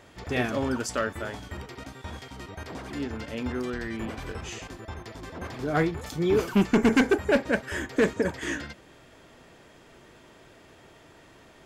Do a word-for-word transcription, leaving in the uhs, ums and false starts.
Damn. It's only the star thing. He is an anglery fish. Are you, can you...